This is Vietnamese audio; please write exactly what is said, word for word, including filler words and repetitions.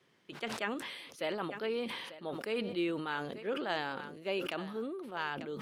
thì chắc chắn sẽ là một cái một cái điều mà rất là gây cảm hứng và được